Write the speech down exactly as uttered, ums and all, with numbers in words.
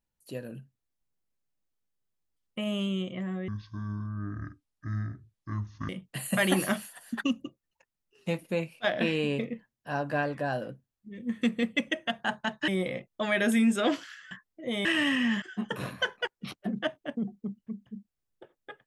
Seattle. Eh, a ver, Farina. F, G, a Gal Gadot. Eh, Homero Simpson. Eh,